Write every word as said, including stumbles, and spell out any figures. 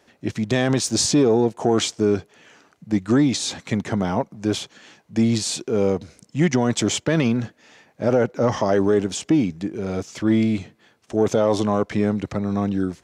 If you damage the seal, of course, the the grease can come out. This these uh, U-joints are spinning at a, a high rate of speed, uh, three, four thousand R P M, depending on your